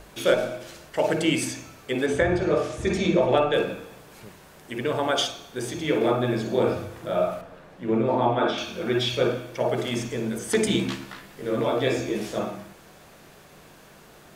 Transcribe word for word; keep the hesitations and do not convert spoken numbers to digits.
properties in the centre of the City of London. If you know how much the City of London is worth, uh, you will know how much the Richford properties in the city, you know, not just in some